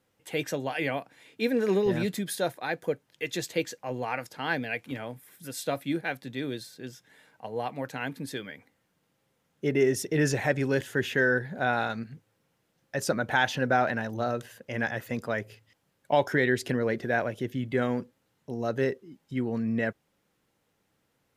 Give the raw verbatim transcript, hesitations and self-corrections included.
It takes a lot, you know, even the little yeah. YouTube stuff I put, it just takes a lot of time. And I, you know, the stuff you have to do is, is a lot more time consuming. It is, it is a heavy lift for sure. Um, it's something I'm passionate about and I love. And I think like all creators can relate to that. Like if you don't love it, you will never